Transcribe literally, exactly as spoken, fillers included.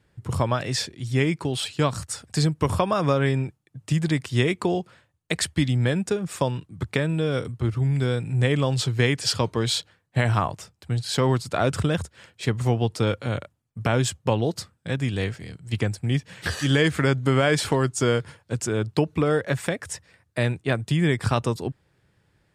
Het programma is Jekels Jacht. Het is een programma waarin Diederik Jekel experimenten van bekende, beroemde Nederlandse wetenschappers herhaalt. Tenminste, zo wordt het uitgelegd. Dus je hebt bijvoorbeeld de uh, Buys Ballot. Hè, die leverde, wie kent hem niet? Die leverde het bewijs voor het, uh, het uh, Doppler-effect. En ja, Diederik gaat dat op